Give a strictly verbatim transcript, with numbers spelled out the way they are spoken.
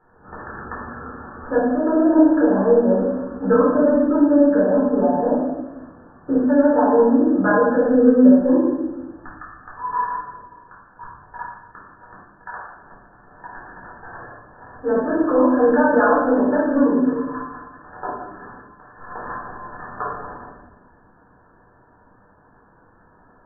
सबसे पहले मैंने कढ़ाई में दो टेबलस्पून तेल गरम किया है। इसमें मैं डालूंगी बारीक कटी हुई लहसुन, लहसुन को हल्का ब्राउन होने तक भूनेंगे।